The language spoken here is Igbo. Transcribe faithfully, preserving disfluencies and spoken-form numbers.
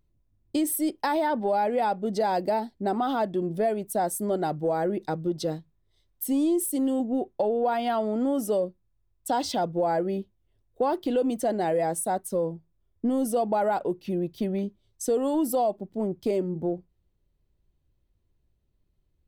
Isi ahịa Buhari Abuja aga na Mahadum Veritas nọ na Buhari Abuja, tinye isi n'ugwu ọwụwa anyanwụ n'ụzọ Tasha Buhari, kwụọ kilomita narị asatọ n'ụzọ gbara okirikiri soro ụzọ ọpụpụ nke mbụ.